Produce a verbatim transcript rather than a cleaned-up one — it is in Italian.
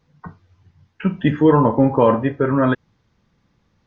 Tutti furono concordi per una legge.